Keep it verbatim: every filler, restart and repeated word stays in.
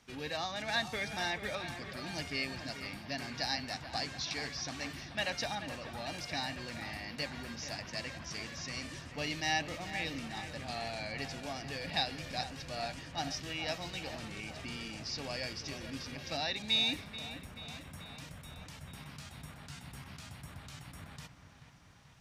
Do it all and run first, my bro. You go boom like it was nothing. Then undying that fight was sure something. Met up to on what it was kinda and everyone decides that I can say the same. Well, you mad, bro? I'm really not that hard. It's a wonder how you got this far. Honestly, I've only got one H P, so why are you still losing and fighting me?